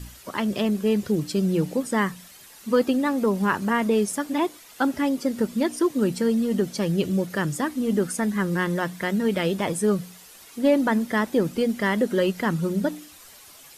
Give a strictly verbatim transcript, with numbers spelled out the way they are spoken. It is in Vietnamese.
của anh em game thủ trên nhiều quốc gia. Với tính năng đồ họa ba D sắc nét, âm thanh chân thực nhất giúp người chơi như được trải nghiệm một cảm giác như được săn hàng ngàn loạt cá nơi đáy đại dương. Game bắn cá Tiểu Tiên Cá được lấy cảm hứng bất